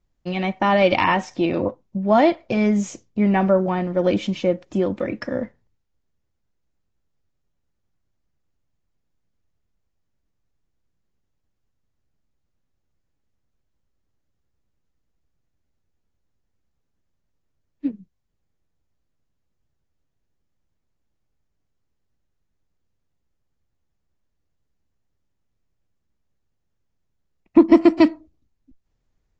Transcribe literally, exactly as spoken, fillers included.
and I thought I'd ask you, what is your number one relationship deal breaker?